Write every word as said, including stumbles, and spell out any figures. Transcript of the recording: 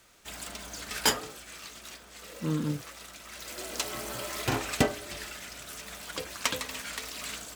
إمم، إمم.